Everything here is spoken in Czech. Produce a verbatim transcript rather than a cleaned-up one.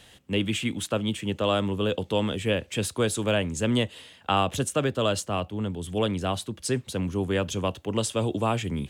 Nejvyšší ústavní činitelé mluvili o tom, že Česko je suverénní země a představitelé státu nebo zvolení zástupci se můžou vyjadřovat podle svého uvážení.